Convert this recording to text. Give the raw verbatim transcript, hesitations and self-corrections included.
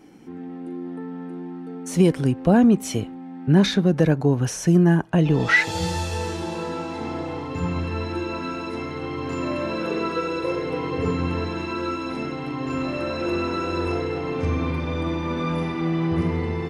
Светлой памяти нашего дорогого сына Алёши.